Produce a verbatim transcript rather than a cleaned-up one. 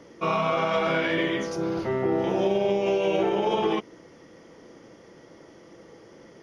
Light.